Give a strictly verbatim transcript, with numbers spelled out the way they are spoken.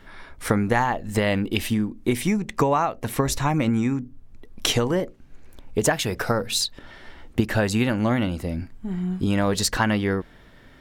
From that, then if you if you go out the first time and you kill it, it's actually a curse because you didn't learn anything. Mm-hmm. You know, it's just kind of your